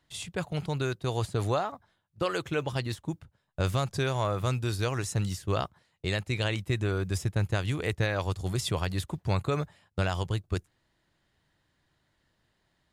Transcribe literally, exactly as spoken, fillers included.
Super content de te recevoir dans le Club Radioscoop, vingt heures, vingt-deux heures le samedi soir. Et l'intégralité de, de cette interview est à retrouver sur radioscoop point com dans la rubrique podcast.